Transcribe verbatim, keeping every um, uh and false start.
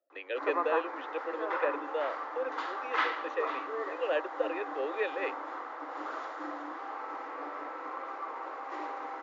നിങ്ങൾക്ക് എന്തായാലും ഇഷ്ടപ്പെടുമെന്ന് കരുതുന്ന ഒരു പുതിയ നൃത്തശൈലി നിങ്ങൾ അടുത്തറിയാൻ പോവുകയല്ലേ?